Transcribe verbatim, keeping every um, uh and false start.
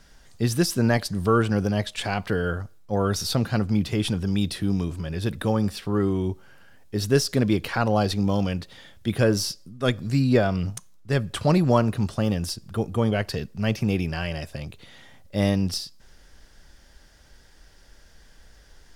Is this the next version or the next chapter, or is it some kind of mutation of the Me Too movement? Is it going through, is this going to be a catalyzing moment? Because like the, um, they have twenty-one complainants go, going back to nineteen eighty-nine, I think. And